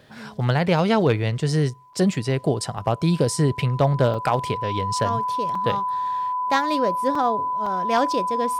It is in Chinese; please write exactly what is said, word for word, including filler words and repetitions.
我们来聊一下委员就是争取这些过程好不好？第一个是屏东的高铁的延伸。高铁对，当立委之后，呃，了解这个事